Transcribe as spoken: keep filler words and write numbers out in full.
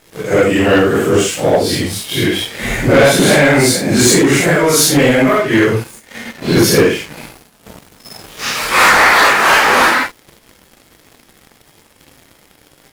Uh, the America First Policy Institute. Ambassador Sands and distinguished panelists, may I invite you to the stage.